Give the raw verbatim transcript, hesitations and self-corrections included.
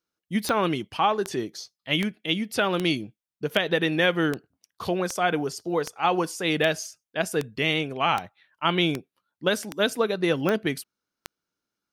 You telling me politics, and you and you telling me the fact that it never coincided with sports, I would say that's that's a dang lie. I mean, let's let's look at the Olympics.